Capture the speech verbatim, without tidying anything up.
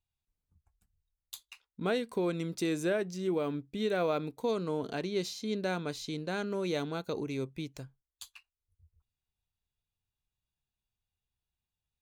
Michael ni mchezaji wa mpira wa mkono aliyeshinda mashindano ya mwaka uliopita.